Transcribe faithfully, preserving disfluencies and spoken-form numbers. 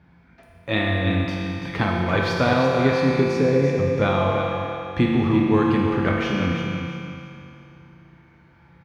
and the kind of lifestyle, I guess you could say, about people who work in production of